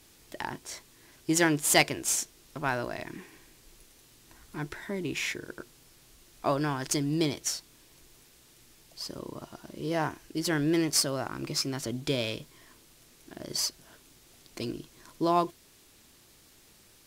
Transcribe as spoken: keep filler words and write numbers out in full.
that. These are in seconds, by the way. I'm pretty sure. Oh no, it's in minutes. So uh, yeah, these are in minutes, so uh, I'm guessing that's a day. Uh, this thingy. Log